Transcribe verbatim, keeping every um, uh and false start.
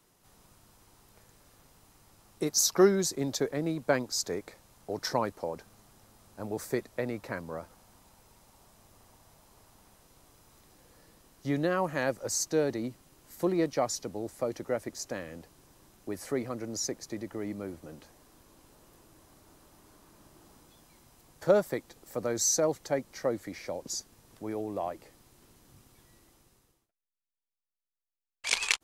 It screws into any bank stick or tripod and will fit any camera. You now have a sturdy, fully adjustable photographic stand with three hundred sixty degree movement. Perfect for those self-take trophy shots we all like.